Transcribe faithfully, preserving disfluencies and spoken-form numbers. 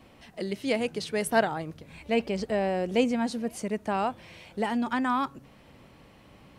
اللي فيها هيك شوي صرعه يمكن. ليكي ليدي ما جبت سيرتها لانه انا